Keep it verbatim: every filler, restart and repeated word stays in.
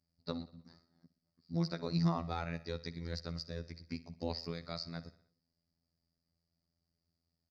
Muistaako ihan väärin, että jotenkin myös tämmöistä jotenkin pikkupossujen kanssa näitä